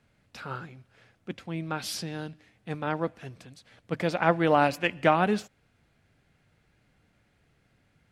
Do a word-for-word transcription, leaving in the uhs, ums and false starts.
time between my sin and my repentance, because I realize that God is